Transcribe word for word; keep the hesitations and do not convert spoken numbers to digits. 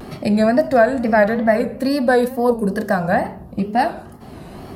இங்கே வந்து twelve divided by three by four கொடுத்துருக்காங்க. இப்போ